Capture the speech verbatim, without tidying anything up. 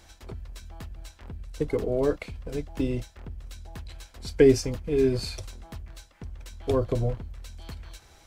I think it will work. I think the spacing is workable.